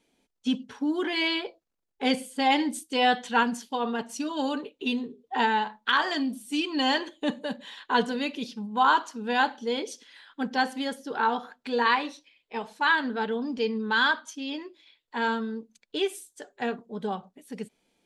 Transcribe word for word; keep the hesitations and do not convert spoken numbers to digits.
die pure Essenz der Transformation in äh, allen Sinnen, also wirklich wortwörtlich. Und das wirst du auch gleich erfahren, warum. Denn Martin ähm, ist, äh, oder besser gesagt,